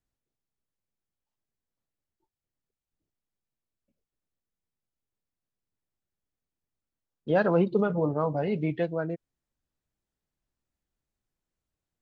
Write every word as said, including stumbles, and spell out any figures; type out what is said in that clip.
यार वही तो मैं बोल रहा हूँ भाई, बीटेक वाले।